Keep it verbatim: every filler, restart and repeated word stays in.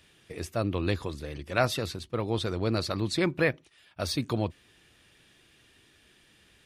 estando lejos de él. Gracias, espero goce de buena salud siempre, así como